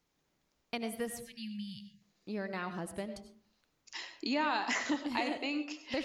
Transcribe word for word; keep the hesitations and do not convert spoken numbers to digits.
And is this when you meet your now husband? Yeah, I think